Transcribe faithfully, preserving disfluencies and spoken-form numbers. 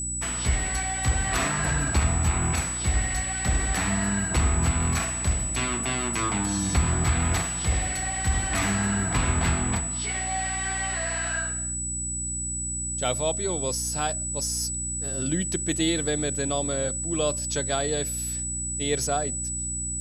Ciao Fabio, was, was äh, läutet bei dir, wenn man den Namen Bulat Tshagayev dir sagt?